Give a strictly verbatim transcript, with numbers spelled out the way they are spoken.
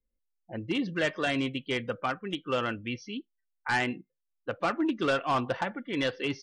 and these black line indicate the perpendicular on B C and the perpendicular on the hypotenuse A C.